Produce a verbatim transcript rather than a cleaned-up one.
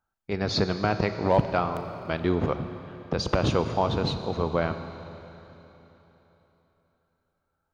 In a cinematic drop-down maneuver, the special forces overwhelm